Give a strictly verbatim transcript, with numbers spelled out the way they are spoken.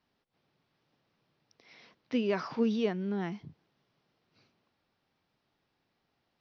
ты охуенно